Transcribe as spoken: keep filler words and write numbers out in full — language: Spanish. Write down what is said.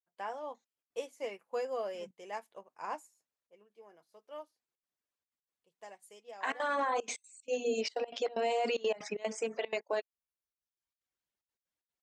adaptado es el juego de The Last of Us, el último de nosotros, que está la serie ahora. Ay, sí, yo la quiero ver y al final siempre me cuelgo.